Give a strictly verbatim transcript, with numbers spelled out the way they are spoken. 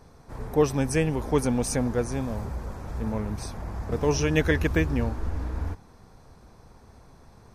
Кожны дзень выходзім у сем гадзінаў і молімся. Это уже некалькі тыдняў.